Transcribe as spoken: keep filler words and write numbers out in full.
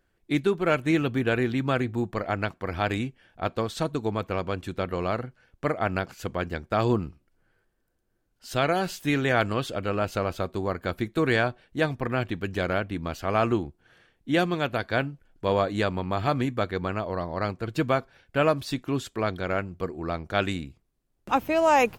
Itu berarti lebih dari lima ribu per anak per hari atau satu koma delapan juta dolar per anak sepanjang tahun. Sarah Stylianos adalah salah satu warga Victoria yang pernah dipenjara di masa lalu. Ia mengatakan bahwa ia memahami bagaimana orang-orang terjebak dalam siklus pelanggaran berulang kali. I feel like